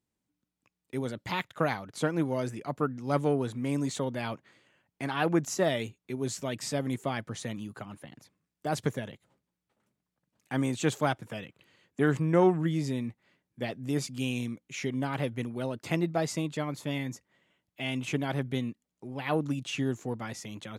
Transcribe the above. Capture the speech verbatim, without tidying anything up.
It was a packed crowd. It certainly was. The upper level was mainly sold out. And I would say it was like seventy-five percent UConn fans. That's pathetic. I mean, it's just flat pathetic. There's no reason that this game should not have been well attended by Saint John's fans and should not have been loudly cheered for by Saint John's.